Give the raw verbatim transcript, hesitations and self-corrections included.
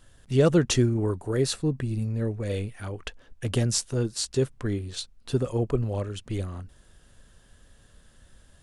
The other two were gracefully beating their way out against the stiff breeze to the open waters beyond.